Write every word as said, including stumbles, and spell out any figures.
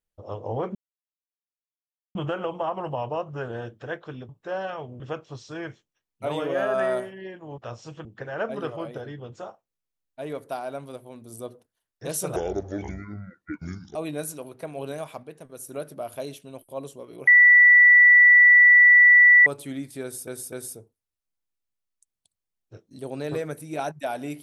هو ابنه ده اللي هم عملوا مع بعض التراك اللي بتاع واللي فات في الصيف، اللي هو يا ايوه ليل، وبتاع الصيف اللي كان اعلان ايوه فودافون ايوه تقريبا، صح؟ ايوه بتاع اعلان فودافون بالظبط. يس لسه ده انا عرب برضه منهم جميل. قوي نزل كام اغنيه وحبيتها، بس دلوقتي بقى خايش منه خالص وبقى بيقول وات يو ريت. يس يس يس الاغنيه اللي هي ما تيجي اعدي عليك.